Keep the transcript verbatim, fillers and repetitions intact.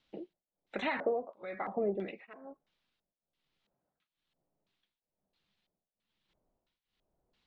不太合我口味吧，后面就没看了。